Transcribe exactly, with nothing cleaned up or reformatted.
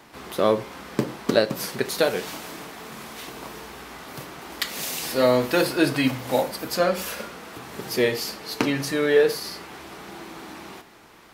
So let's get started. So this is the box itself. It says SteelSeries.